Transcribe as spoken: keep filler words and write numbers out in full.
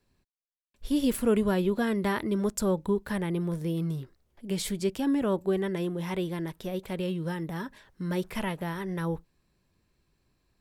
Hihi bũrũri wa Uganda nĩ mũtongu kana nĩ mũthĩni? Gĩcunjĩ kĩa mĩrongo ĩna na ĩmwe harĩ igana kĩa aikari a Uganda maikaraga na